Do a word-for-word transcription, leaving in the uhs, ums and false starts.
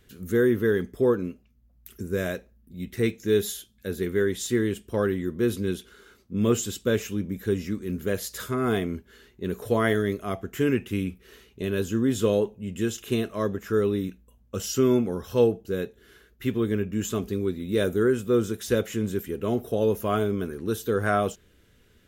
very, very important that you take this as a very serious part of your business, most especially because you invest time in acquiring opportunity. And as a result, you just can't arbitrarily assume or hope that people are going to do something with you. Yeah, there is those exceptions if you don't qualify them and they list their house.